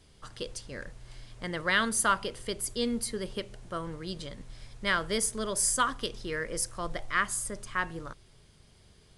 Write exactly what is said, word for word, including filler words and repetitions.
socket here. And the round socket fits into the hip bone region. Now, this little socket here is called the acetabulum.